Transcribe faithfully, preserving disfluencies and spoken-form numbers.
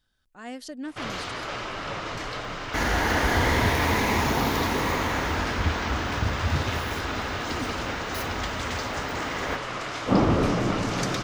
I have said nothing, Mister